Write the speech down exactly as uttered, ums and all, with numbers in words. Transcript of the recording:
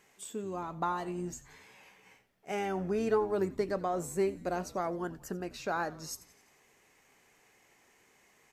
to our bodies, and we don't really think about zinc, but that's why I wanted to make sure I just